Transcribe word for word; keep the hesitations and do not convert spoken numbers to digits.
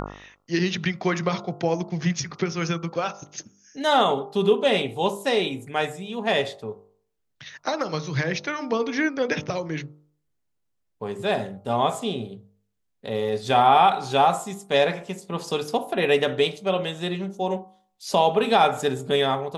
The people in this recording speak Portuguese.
E a gente brincou de Marco Polo com vinte e cinco pessoas dentro do quarto. Não, tudo bem, vocês, mas e o resto? Ah, não, mas o resto era um bando de Neandertal mesmo. Pois é, então assim, é, já, já se espera que esses professores sofreram. Ainda bem que pelo menos eles não foram só obrigados, eles ganhavam